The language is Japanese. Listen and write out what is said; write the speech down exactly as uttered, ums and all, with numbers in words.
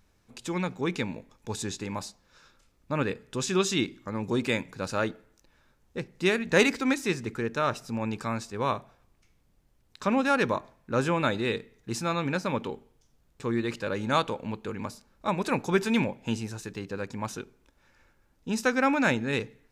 貴重なご意見も募集しています。なのでどしどしあのご意見ください。でダイレクトメッセージでくれた質問に関しては、可能であればラジオ内でリスナーの皆様と共有できたらいいなと思っております。あもちろん個別にも返信させていただきます。インスタグラム内で